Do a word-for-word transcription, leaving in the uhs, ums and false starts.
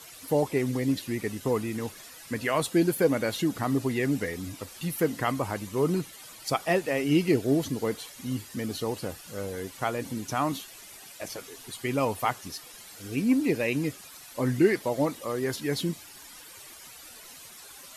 four-game winning streak er de på lige nu. Men de har også spillet fem af deres syv kampe på hjemmebanen, og de fem kampe har de vundet, så alt er ikke rosenrødt i Minnesota. Uh, Karl Anthony Towns altså, spiller jo faktisk rimelig ringe og løber rundt, og jeg, jeg synes,